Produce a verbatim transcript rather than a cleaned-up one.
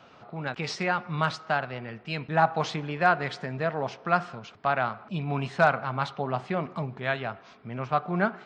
que sea más tarde en el tiempo. La posibilidad de extender los plazos para inmunizar a más población, aunque haya menos vacuna,